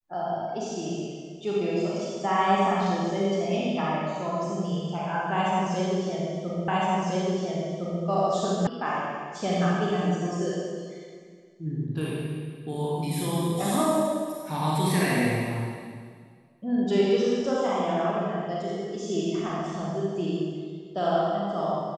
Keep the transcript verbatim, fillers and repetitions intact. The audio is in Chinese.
呃，一起就比如说一起在三十岁之前，因为你刚才有说，就是你想要在三十岁之前存，在三十岁之前存够存一百千马币那里，是不是？嗯，对，我你说然后好好坐下来聊吗？嗯，对，就是坐下来聊，然后你们两个就是一起坦诚自己的那种